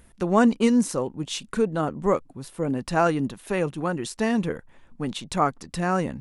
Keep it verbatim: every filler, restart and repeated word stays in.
The one insult which she could not brook was for an Italian to fail to understand her when she talked Italian.